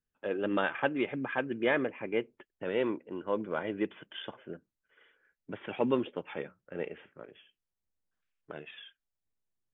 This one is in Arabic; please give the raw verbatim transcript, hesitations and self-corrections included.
لما حد بيحب حد بيعمل حاجات، تمام، ان هو بيبقى عايز يبسط الشخص ده. بس الحب مش تضحية، انا اسف، معلش. معلش.